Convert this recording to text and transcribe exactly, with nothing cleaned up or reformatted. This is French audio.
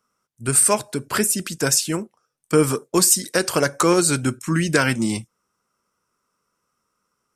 De fortes précipitations peuvent aussi être la cause de pluies d'araignées.